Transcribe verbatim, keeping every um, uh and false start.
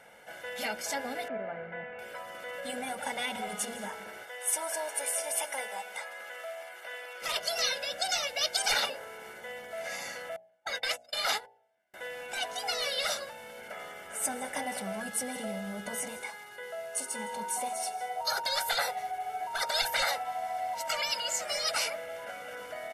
役者なめてるわよね。夢を叶える道には想像を絶する世界があった。できないできないできない、私にはできないよ。そんな彼女を追い詰めるように訪れた父の突然死。お父さん、お父さん、一人にしないで。